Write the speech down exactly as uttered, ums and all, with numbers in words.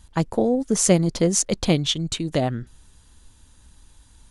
I call the Senator's attention to them.